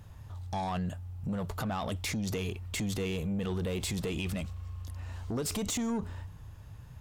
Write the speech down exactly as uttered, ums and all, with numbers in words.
on when it'll come out like Tuesday, Tuesday middle of the day, Tuesday evening. Let's get to